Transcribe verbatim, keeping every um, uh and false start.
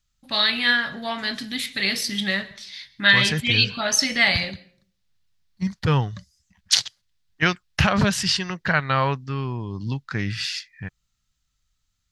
acompanha o aumento dos preços, né? Com Mas e aí, certeza. qual a sua ideia? Então, eu tava assistindo o canal do Lucas.